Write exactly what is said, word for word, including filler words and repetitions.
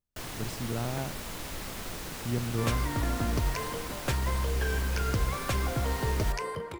bersila, diem doang.